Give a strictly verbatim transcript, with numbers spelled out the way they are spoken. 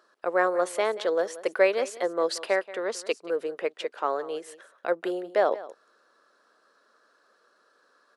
Around Los Angeles, the greatest and most characteristic moving picture colonies are being built.